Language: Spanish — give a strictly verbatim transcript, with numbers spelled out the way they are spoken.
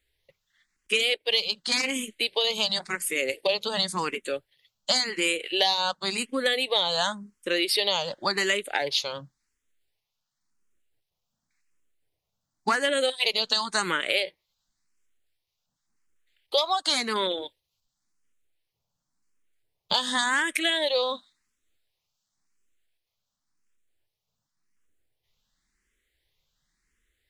¿Qué, pre- qué tipo de genio prefieres? ¿Cuál es tu genio favorito? ¿El de la película animada tradicional o el de live action? ¿Cuál de los dos genios te gusta más? ¿Eh? ¿Cómo que no? Ajá, claro.